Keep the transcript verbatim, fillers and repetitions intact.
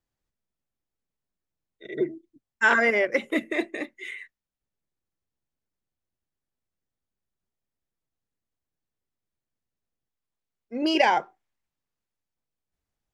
A ver. Mira,